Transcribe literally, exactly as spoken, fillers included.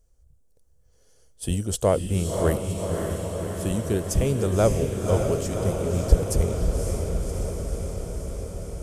So you can start being great. So you can attain the level of what you think you need to attain.